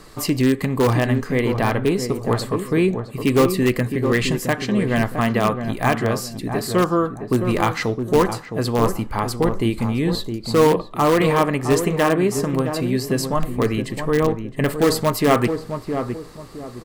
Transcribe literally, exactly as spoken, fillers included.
Once you do, you can go ahead and create a database, of course, for free. If you go to the configuration section, you're going to find out the address to the server with the actual port as well as the password that you can use. So I already have an existing database. I'm going to use this one for the tutorial. And of course, once you have the